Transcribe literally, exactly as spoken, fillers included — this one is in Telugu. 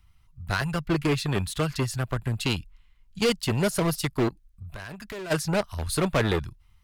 బ్యాంక్ అప్లికేషన్ ఇన్స్టాల్ చేసినప్పట్నుంచి ఏ చిన్న సమస్యకు బ్యాంకుకెళ్ళాల్సిన అవసరం పడ్లేదు.